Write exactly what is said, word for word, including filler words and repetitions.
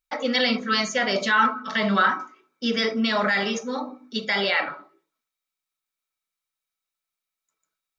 tiene la influencia de Jean Renoir y del neorrealismo italiano.